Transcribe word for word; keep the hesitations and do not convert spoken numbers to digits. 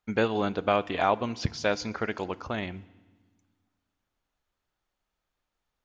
Ambivalent about the album's success and critical acclaim.